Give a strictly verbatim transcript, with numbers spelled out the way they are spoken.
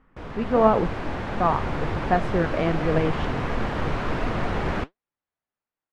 We go out with thought, the professor of ambulation.